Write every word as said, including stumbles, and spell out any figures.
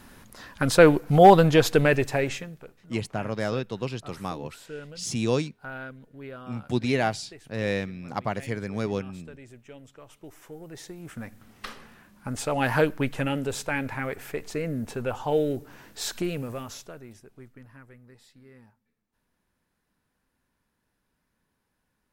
Y está rodeado de todos estos magos. Si hoy pudieras eh, aparecer de nuevo en... And so I hope we can understand how it fits into the whole scheme of our studies that we've been having this year.